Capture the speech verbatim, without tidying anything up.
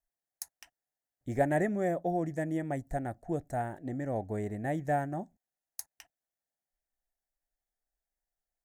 igana rĩmwe ũhũrithanie maita na kuota nĩ mĩrongo ĩrĩ na ithano.